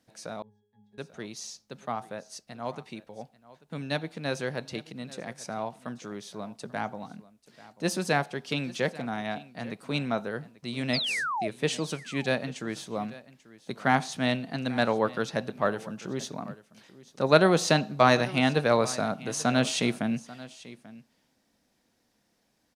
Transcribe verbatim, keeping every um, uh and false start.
exile the priests, the prophets, and all the people, whom Nebuchadnezzar had taken into exile from Jerusalem to Babylon. This was after King Jeconiah and the queen mother, the eunuchs, the officials of Judah and Jerusalem, the craftsmen, and the metalworkers had departed from Jerusalem. The letter was sent by the hand of Elisha, the son of Shaphan,